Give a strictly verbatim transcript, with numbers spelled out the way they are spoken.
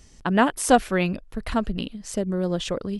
"I'm not suffering for company," said Marilla shortly.